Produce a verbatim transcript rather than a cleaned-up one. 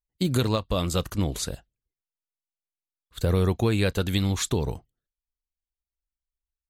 и горлопан заткнулся. Второй рукой я отодвинул штору.